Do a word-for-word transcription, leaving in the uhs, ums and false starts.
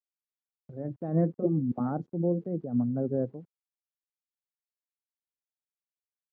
Red planet तो Mars को बोलते हैं क्या, मंगल ग्रह को?